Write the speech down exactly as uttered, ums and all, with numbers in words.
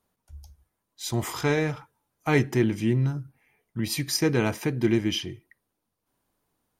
Son frère Æthelwine lui succède à la tête de l'évêché.